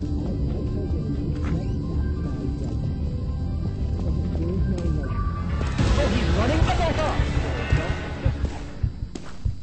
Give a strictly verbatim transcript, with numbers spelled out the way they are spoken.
Oh, he's running?